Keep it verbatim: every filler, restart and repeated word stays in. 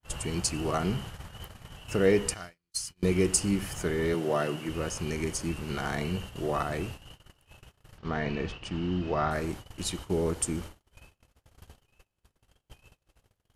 twenty-one. three times negative three y will give us negative nine y minus two y is equal to